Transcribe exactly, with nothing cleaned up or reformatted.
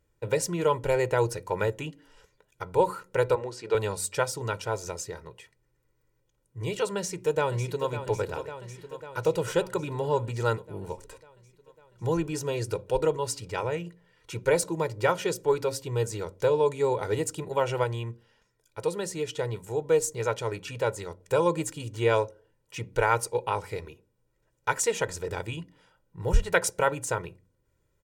vesmírom prelietajúce kométy a Boh preto musí do neho z času na čas zasiahnuť. Niečo sme si teda o Newtonovi povedali. A toto všetko by mohol byť len úvod. Mohli by sme ísť do podrobností ďalej, či preskúmať ďalšie spojitosti medzi jeho teológiou a vedeckým uvažovaním, a to sme si ešte ani vôbec nezačali čítať z jeho teologických diel či prác o alchémii. Ak ste však zvedaví, môžete tak spraviť sami.